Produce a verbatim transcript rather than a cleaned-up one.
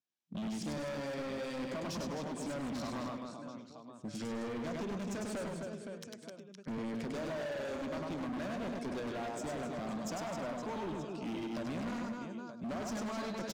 לפני כמה שבועות לפני המלחמה, והגעתי לבית ספר, כדי דיברתי עם המנהלת, כדי להציע לה את ההמצאה והכל, כי התעניינה, ואז היא אמרה לי,